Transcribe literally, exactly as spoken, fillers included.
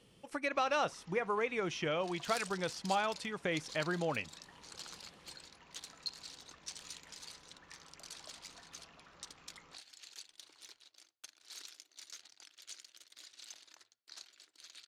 Don't forget about us. We have a radio show. We try to bring a smile to your face every morning.